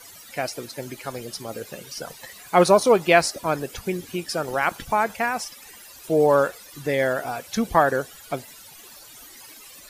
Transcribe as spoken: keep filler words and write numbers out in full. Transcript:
podcast that was going to be coming and some other things. So I was also a guest on the Twin Peaks Unwrapped podcast for their uh, two-parter of